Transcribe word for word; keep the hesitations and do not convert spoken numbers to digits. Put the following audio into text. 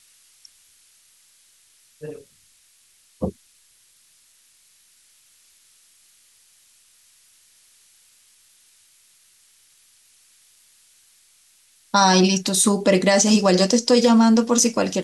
Ay, listo, súper, gracias. Igual yo te estoy llamando por si cualquier